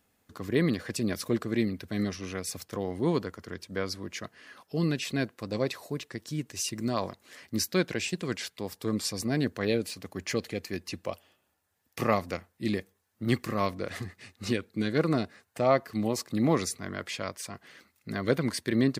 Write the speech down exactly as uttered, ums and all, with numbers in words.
Сколько времени, хотя нет, сколько времени ты поймешь уже со второго вывода, который я тебе озвучу, он начинает подавать хоть какие-то сигналы. Не стоит рассчитывать, что в твоем сознании появится такой четкий ответ типа «правда» или «неправда». Нет, наверное, так мозг не может с нами общаться. В этом эксперименте